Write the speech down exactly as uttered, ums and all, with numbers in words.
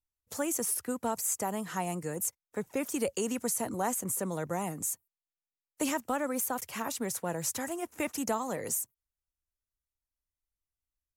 Places scoop up stunning high-end goods for fifty to eighty percent less than similar brands. They have buttery soft cashmere sweaters starting at fifty dollars.